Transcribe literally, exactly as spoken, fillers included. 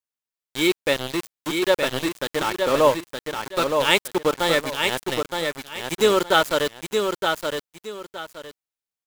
एक पॅनलिस्ट दुसऱ्या पॅनलिस्टाचे हाडटलो कांयच खबर ना ह्या विज्ञानांतलें कितें अर्थ आसा रे कितें अर्थ आसा रे कितें अर्थ आसा रे